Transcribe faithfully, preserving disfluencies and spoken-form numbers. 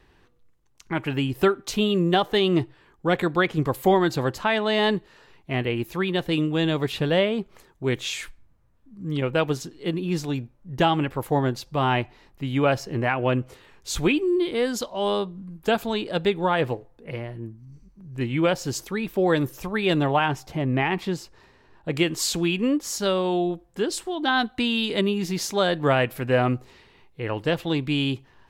After the thirteen nothing record-breaking performance over Thailand and a three nothing win over Chile, which, you know, that was an easily dominant performance by the U S in that one. Sweden is uh, definitely a big rival, and the U S is three four and three in their last ten matches against Sweden, so this will not be an easy sled ride for them. It'll definitely be